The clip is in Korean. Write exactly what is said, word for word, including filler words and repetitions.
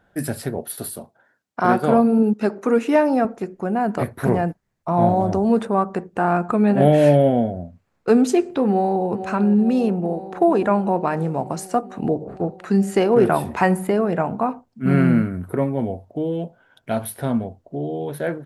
그 자체가 없었어. 아, 그래서 그럼 백 퍼센트 휴양이었겠구나. 너 그냥 백 퍼센트. 어, 어 어, 너무 좋았겠다. 그러면은 어. 음식도 뭐 반미, 뭐 포 이런 거 많이 먹었어? 부- 뭐, 뭐 분새우 이런, 그렇지. 반새우 이런 거? 음. 음, 그런 거 먹고, 랍스터 먹고, 쌀국수